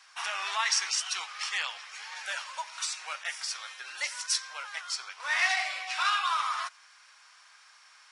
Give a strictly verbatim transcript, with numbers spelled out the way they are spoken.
The license to kill. The hooks were excellent. The lifts were excellent. Hey, come on!